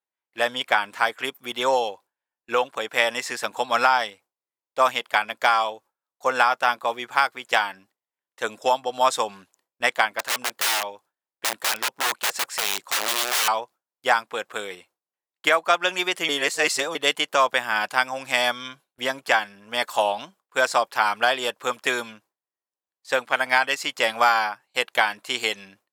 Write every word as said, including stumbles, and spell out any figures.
และมีการถ่ายคลิปวิดีโอลงเผยแพร่ในสื่อสังคมออนไลน์ต่อเหตุการณ์ดังกล่าวคนลาวต่างก็วิพากษ์วิจารณ์ถึงความบ่เหมาะสมในการกระทำดังกล่าวเป็นการลบหลู่เกียรติศักดิ์ศรีของลาวอย่างเปิดเผยเกี่ยวกับเรื่องนี้วิทยุและไซเซลได้ติดต่อไปหาทางโรงแรมเวียงจันทน์แม่ของเพื่อสอบถามรายละเอียดเพิ่มเติมซึ่งพนักงานได้ชี้แจงว่าเหตุการณ์ที่เห็น